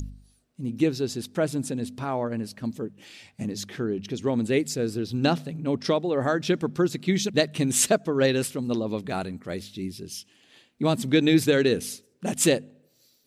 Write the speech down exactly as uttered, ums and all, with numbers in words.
And he gives us his presence and his power and his comfort and his courage. Because Romans eight says there's nothing, no trouble or hardship or persecution that can separate us from the love of God in Christ Jesus. You want some good news? There it is. That's it.